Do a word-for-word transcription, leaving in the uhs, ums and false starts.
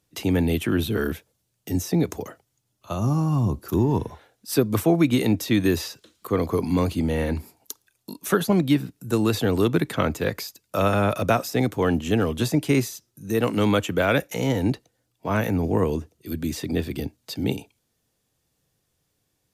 Tema Nature Reserve in Singapore. Oh, cool. So before we get into this quote-unquote monkey man, first let me give the listener a little bit of context uh, about Singapore in general, just in case they don't know much about it and why in the world it would be significant to me.